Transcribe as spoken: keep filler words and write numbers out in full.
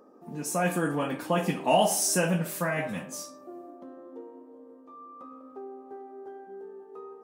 Deciphered when collecting all seven fragments.